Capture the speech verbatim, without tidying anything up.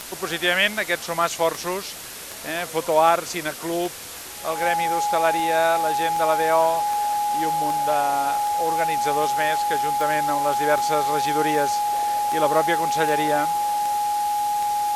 Positivament aquests sumar esforços, eh, Fotoart, Cineclub, el Gremi d'Hostaleria, la gent de la D O i un munt d'organitzadors més que juntament amb les diverses regidories i la pròpia conselleria